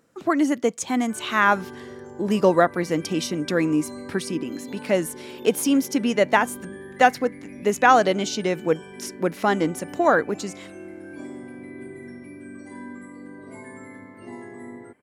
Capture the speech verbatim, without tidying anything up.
How important is it that tenants have legal representation during these proceedings? Because it seems to be that that's the, that's what this ballot initiative would would fund and support, which is